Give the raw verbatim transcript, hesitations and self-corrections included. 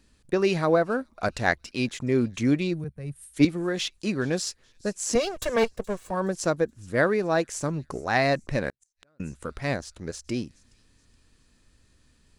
Billy, however, attacked each new duty with a feverish eagerness that seemed to make the performance of it very like some glad penance done for past misdeeds.